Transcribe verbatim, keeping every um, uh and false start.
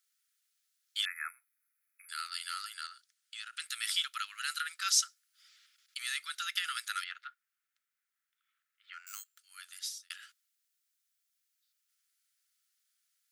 Y ahí amo. Nada y nada y nada. Y de repente me giro para volver a entrar en casa y me doy cuenta de que hay una ventana abierta. Y yo, no puede ser.